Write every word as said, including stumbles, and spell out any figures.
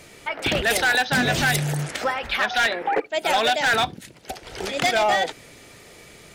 Left side, left side, left side. Flag captured. Left side. Lock, left side, lock.